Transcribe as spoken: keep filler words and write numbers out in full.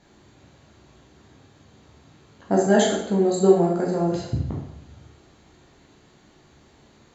а знаешь как ты у нас дома оказалась